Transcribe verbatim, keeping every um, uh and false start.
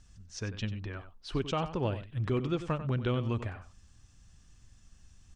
said Jimmie Dale. "Switch off the light and go to the front window and look out."